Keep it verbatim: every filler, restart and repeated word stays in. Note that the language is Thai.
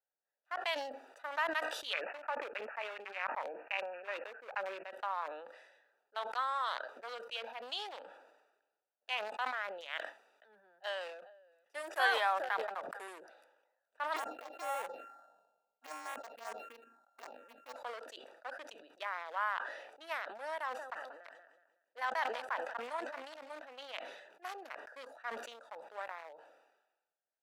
ถ้าเป็นทางด้านนักเขียนซึ่งเขาถือเป็นไพโอเนียร์ของแก๊งนี้เลยก็คืออังรี เบตองแล้วก็โดโรเธีย แฮมมิงแก๊งประมาณเนี้ยเออซึ่งเธอเดียวทำขนมคือทำขนมคือมันมาจากแนวคิดของไซโคโลจิก็คือจิตวิทยาว่าเนี่ยเมื่อเราฝันอะแล้วแบบในฝันทำโน่นทำนี่ทำโน่นทำนี่อ่ะนั่นน่ะคือความจริงของตัวเรา